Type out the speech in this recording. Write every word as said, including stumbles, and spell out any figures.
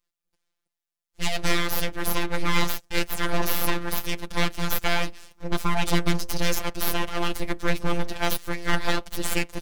Super, super heroes, it's your host, Super Steve with Podcast Guy. And before I jump into today's episode, I want to take a brief moment to ask for your help to shape the